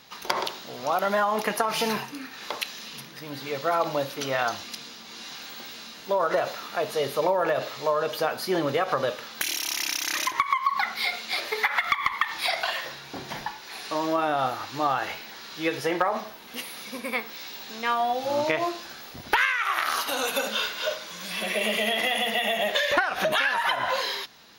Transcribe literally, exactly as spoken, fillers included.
Watermelon consumption seems to be a problem with the uh, lower lip. I'd say it's the lower lip. Lower lip's not sealing with the upper lip. Oh uh, my. Do you have the same problem? No. Okay. Paraffin, paraffin.